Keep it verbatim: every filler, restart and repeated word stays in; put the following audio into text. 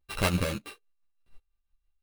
content.